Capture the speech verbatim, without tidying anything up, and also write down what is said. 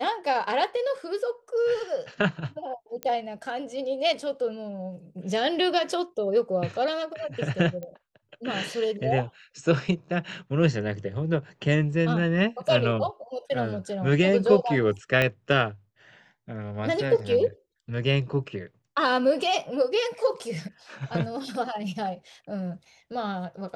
なんか新手の風俗みたいな感じにね、ちょっともうジャンルがちょっとよくわからなくなってきたけど、まあそれで、え、でも、そういったものじゃなくて、ほんと健全なね、わかあるよ。の、もちろんもうん、ちろん。無限呼吸を使った、あの、マッサージなんで、無限呼吸。ああ、無限、無限呼吸。あの、はいはい。うん。まあ、わ